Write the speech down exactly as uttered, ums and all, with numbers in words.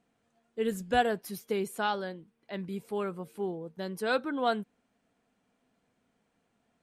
It is better to stay silent and be thought a fool than to open one's